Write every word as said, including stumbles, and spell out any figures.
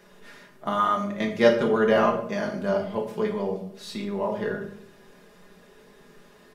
um, and get the word out, and uh, hopefully we'll see you all here